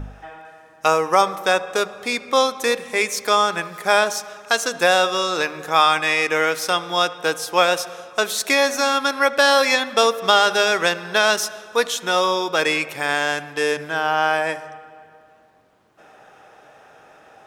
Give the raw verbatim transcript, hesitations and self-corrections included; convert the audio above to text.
A rump that the people did hate, scorn, and curse, as a devil incarnate, or of somewhat that's worse, of schism and rebellion, both mother and nurse, which nobody can deny.